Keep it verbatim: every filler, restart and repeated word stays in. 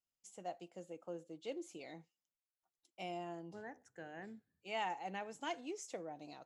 to that because they closed the gyms here. And well, that's good. Yeah. And I was not used to running out